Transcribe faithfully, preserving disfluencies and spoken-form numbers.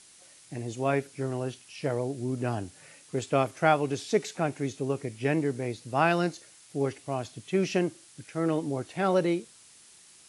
and his wife, journalist Cheryl Wu Dun. Christoph traveled to six countries to look at gender-based violence, forced prostitution, maternal mortality,